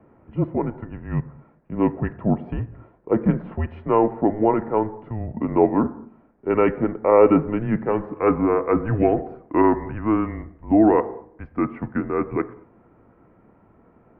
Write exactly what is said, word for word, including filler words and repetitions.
Just wanted to give you, you know, a quick tour. See, I can switch now from one account to another, and I can add as many accounts as uh, as you want. Um, even Laura Pistachio can add like